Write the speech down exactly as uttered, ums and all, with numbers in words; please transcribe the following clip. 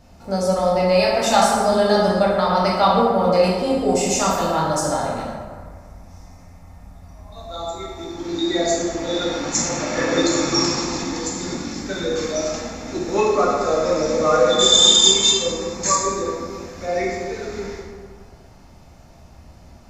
नजर आते हैं या प्रशासन वालों इन्हां दुर्घटनावां दे काबू पाउण दे लई की कोशिशां फिलहाल नजर आ रही हैं?